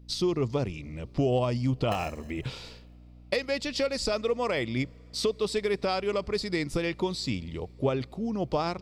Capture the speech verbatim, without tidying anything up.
Survarin può aiutarvi. E invece c'è Alessandro Morelli, sottosegretario alla Presidenza del Consiglio. Qualcuno parla